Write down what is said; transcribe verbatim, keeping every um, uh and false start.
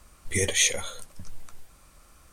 piersiach.